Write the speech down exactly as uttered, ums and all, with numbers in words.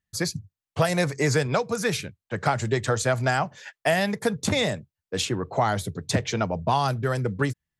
Plaintiff is in no position to contradict herself now and contend that she requires the protection of a bond during the brief